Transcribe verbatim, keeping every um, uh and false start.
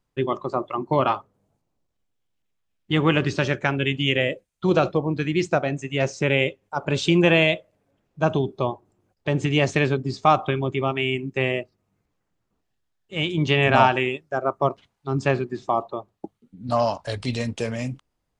di qualcos'altro ancora. Io quello ti sto cercando di dire, tu dal tuo punto di vista pensi di essere, a prescindere da tutto, pensi di essere soddisfatto emotivamente e in No, generale dal rapporto, non sei soddisfatto? no, evidentemente.